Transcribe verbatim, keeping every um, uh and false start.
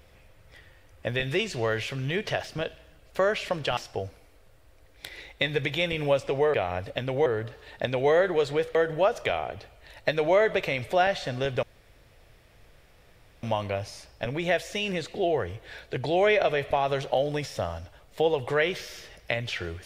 And then these words from the New Testament, first from John Gospel. In the beginning was the Word God, and the Word, and the Word was with Word was God, and the Word became flesh and lived among us, and we have seen his glory, the glory of a Father's only Son, full of grace and truth.